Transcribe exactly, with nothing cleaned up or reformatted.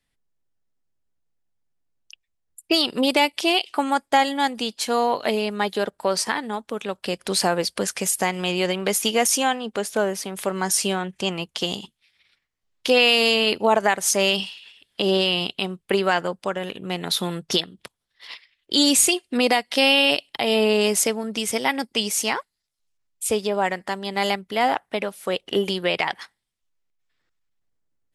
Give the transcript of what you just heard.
Sí, mira que como tal no han dicho eh, mayor cosa, ¿no? Por lo que tú sabes, pues que está en medio de investigación y pues toda esa información tiene que, que guardarse eh, en privado por al menos un tiempo. Y sí, mira que eh, según dice la noticia, se llevaron también a la empleada, pero fue liberada.